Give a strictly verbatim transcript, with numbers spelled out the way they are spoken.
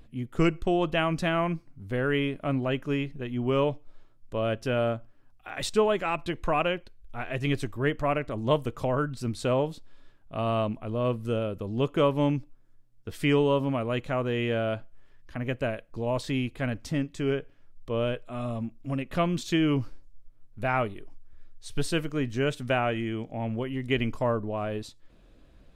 You could pull downtown. Very unlikely that you will. But uh, I still like Optic product. I, I think it's a great product. I love the cards themselves. Um, I love the, the look of them, the feel of them. I like how they uh, kind of get that glossy kind of tint to it. But um, when it comes to value, specifically just value on what you're getting card-wise,